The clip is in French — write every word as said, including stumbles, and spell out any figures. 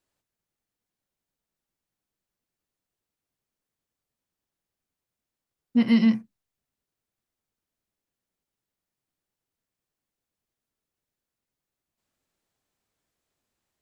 Mm, mm, mm.